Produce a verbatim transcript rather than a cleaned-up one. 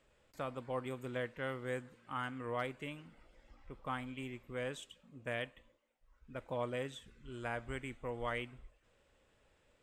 Start the body of the letter with I am writing to kindly request that the college library provide